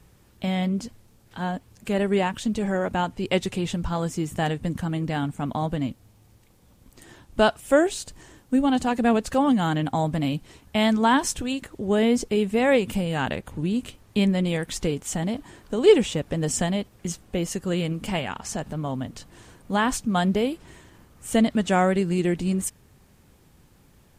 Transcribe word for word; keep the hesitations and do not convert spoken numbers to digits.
and uh, get a reaction to her about the education policies that have been coming down from Albany. But first, we want to talk about what's going on in Albany. And last week was a very chaotic week in the New York State Senate. The leadership in the Senate is basically in chaos at the moment. Last Monday, Senate Majority Leader Dean